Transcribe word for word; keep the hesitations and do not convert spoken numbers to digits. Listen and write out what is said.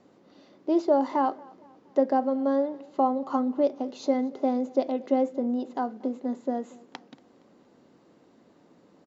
This will help the government form concrete action plans that address the needs of businesses.